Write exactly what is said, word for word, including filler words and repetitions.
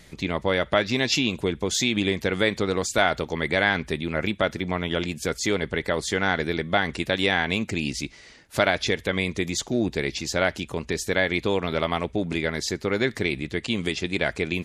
Continua poi a pagina cinque il possibile intervento dello Stato come garante di una ripatrimonializzazione precauzionale delle banche italiane in crisi farà certamente discutere. Ci sarà chi contesterà il ritorno della mano pubblica nel settore del credito e chi invece dirà che